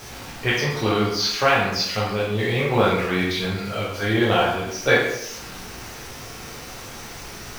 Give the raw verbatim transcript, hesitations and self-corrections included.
It includes friends from the New England region of the United States.